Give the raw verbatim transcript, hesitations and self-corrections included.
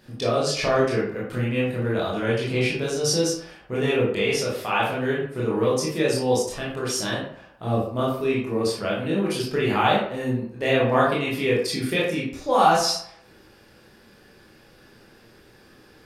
does charge a, a premium compared to other education businesses, where they have a base of five hundred dollars for the royalty fee as well as ten percent of monthly gross revenue, which is pretty high. And they have a marketing fee of two hundred fifty dollars plus